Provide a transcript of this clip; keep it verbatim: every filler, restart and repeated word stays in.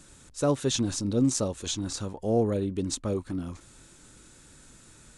Selfishness and unselfishness have already been spoken of.